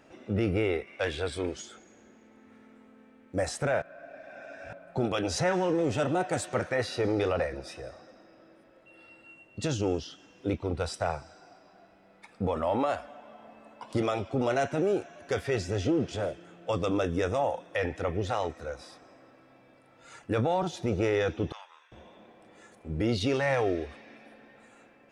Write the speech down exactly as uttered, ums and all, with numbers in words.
Digué a Jesús: Mestre, convenceu el meu germà que es parteixi amb mi l'herència. Jesús li contestà: Bon home, qui m'ha encomanat a mi que fes de jutge o de mediador entre vosaltres? Llavors digué a tothom: Vigileu,